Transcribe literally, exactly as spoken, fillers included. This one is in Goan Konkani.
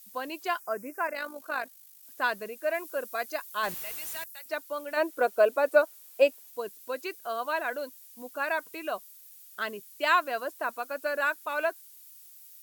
कंपनीच्या अधिकाऱ्यांमुखार सादरीकरण करपाच्या आदल्या दिसा ताच्या पंगडान प्रकल्पाचो एक पचपचीत अहवाल हाडून मुखार आपटिलो आनी त्या वेवस्थापकाचो राग पावलो